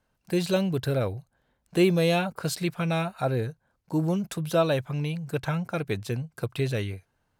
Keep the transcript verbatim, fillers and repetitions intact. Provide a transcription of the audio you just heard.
दैज्लां बोथोराव, दैमाया खोसलिफाना आरो गुबुन थुबजा लाइफांनि गोथां कारपेटजों खोबथे जायो।